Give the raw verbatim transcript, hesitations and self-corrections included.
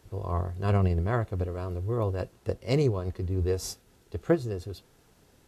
people are, not only in America but around the world, that, that anyone could do this to prisoners who's